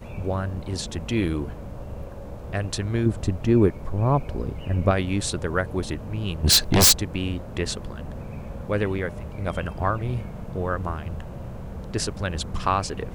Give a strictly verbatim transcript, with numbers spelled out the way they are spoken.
one is to do, and to move to do it promptly and by use of the requisite means is to be disciplined. Whether we are thinking of an army or a mind, discipline is positive